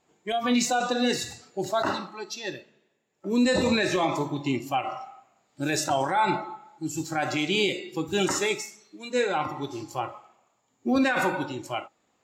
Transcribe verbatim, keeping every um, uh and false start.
Eu am venit să antrenez, o fac din plăcere. Unde Dumnezeu am făcut infart? În restaurant? În sufragerie? Făcând sex? Unde am făcut infart? Unde am făcut infart?